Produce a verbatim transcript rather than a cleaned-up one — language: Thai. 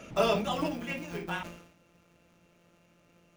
เออมึงเอาลูกมึงไปเรียนที่อื่นไป